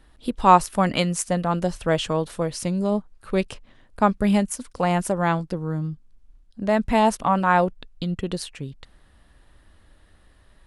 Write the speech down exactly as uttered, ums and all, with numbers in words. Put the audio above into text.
He paused for an instant on the threshold for a single, quick, comprehensive glance around the room, then passed on out into the street.